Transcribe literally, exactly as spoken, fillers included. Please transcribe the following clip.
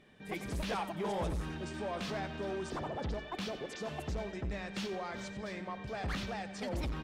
Take the stop yours. As far as rap goes, it's only natural I explain my plat plateau.